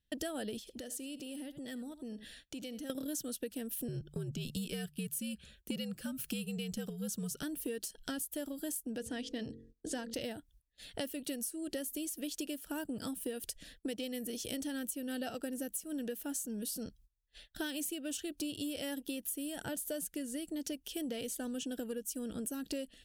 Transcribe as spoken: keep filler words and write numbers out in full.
Bedauerlich, dass Sie die Helden ermorden, die den Terrorismus bekämpfen und die I R G C, die den Kampf gegen den Terrorismus anführt, als Terroristen bezeichnen, sagte er. Er fügte hinzu, dass dies wichtige Fragen aufwirft, mit denen sich internationale Organisationen befassen müssen. Raisi beschrieb die I R G C als das gesegnete Kind der Islamischen Revolution und sagte,